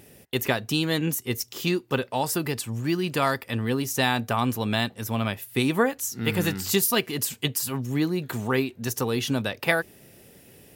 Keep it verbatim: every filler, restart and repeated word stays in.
It's got demons. It's cute, but it also gets really dark and really sad. Dawn's Lament is one of my favorites because mm. it's just like it's it's a really great distillation of that character.